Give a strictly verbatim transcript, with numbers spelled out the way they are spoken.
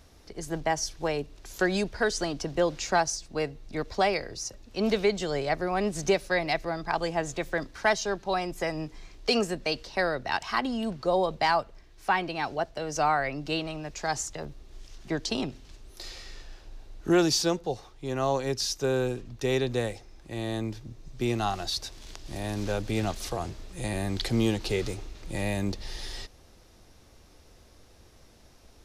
is the best way for you personally to build trust with your players individually? Everyone's different. Everyone probably has different pressure points and things that they care about. How do you go about finding out what those are and gaining the trust of your team? Really simple. You know, it's the day-to-day and being honest and uh, being upfront and communicating. And